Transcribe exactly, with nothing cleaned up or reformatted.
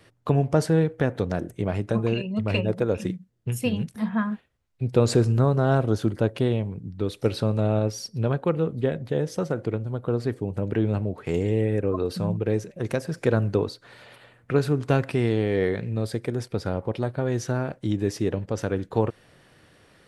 como un paseo peatonal, Ok, imagínate, ok, imagínatelo ok. así. Ujú. Sí, ajá. Entonces, no, nada, resulta que dos personas, no me acuerdo, ya, ya a estas alturas no me acuerdo si fue un hombre y una mujer o dos Ok. hombres, el caso es que eran dos. Resulta que no sé qué les pasaba por la cabeza y decidieron pasar el corte